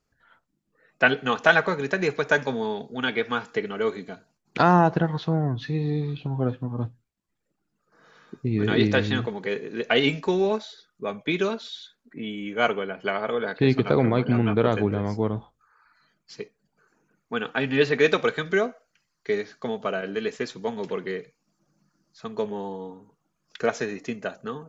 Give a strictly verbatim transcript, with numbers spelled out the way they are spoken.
Están- no, están las cosas de cristal y después están como una que es más tecnológica. Ah, tenés razón, sí, sí, sí, yo me acuerdo, yo me acuerdo. Y, Bueno, ahí está lleno y- como que de- hay incubos, vampiros y gárgolas. Las gárgolas que sí, que son está las, como, hay como como las un más Drácula, me potentes. acuerdo. Sí. Bueno, hay un nivel secreto, por ejemplo, que es como para el D L C, supongo, porque son como clases distintas, ¿no?